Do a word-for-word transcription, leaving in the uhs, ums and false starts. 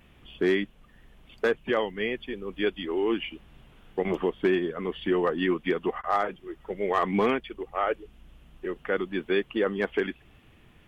feito, especialmente no dia de hoje, como você anunciou aí o dia do rádio, e como um amante do rádio, eu quero dizer que a minha felicidade